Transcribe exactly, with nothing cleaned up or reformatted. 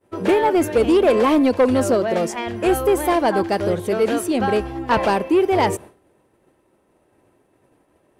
Ven a despedir el año con nosotros. Este sábado catorce de diciembre, a partir de las